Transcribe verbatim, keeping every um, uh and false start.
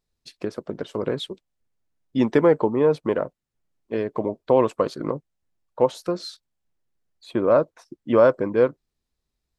si quieres aprender sobre eso. Y en tema de comidas, mira, eh, como todos los países, ¿no? Costas, ciudad, y va a depender